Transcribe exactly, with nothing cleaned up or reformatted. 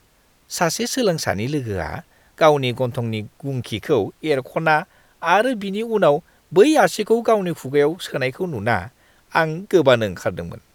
सासे सोलोंसानि लोगोआ गावनि गन्थंनि गुंखिखौ एरख'ना आरो बिनि उनाव बै आसिखौ गावनि खुगायाव सोनायखौ नुना आं गोबानो ओंखारदोंमोन।